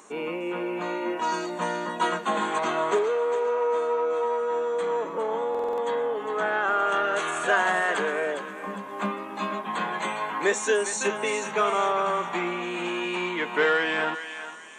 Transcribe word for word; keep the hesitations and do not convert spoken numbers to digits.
Mississippi's gonna be your burying.